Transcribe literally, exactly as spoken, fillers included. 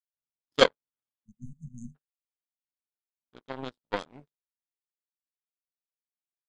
So, click on this button.